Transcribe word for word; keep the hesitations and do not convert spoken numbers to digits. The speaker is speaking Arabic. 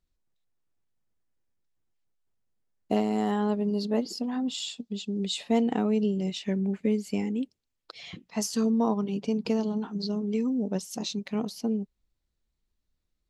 آه، انا بالنسبه لي الصراحه مش مش مش فان قوي الشارموفرز يعني. بحس هما اغنيتين كده اللي انا حافظاهم ليهم وبس، عشان كانوا اصلا